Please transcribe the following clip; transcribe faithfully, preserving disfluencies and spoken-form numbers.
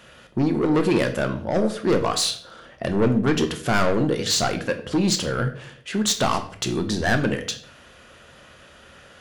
We were looking at them, all three of us, and when Bridget found a sight that pleased her, she would stop to examine it.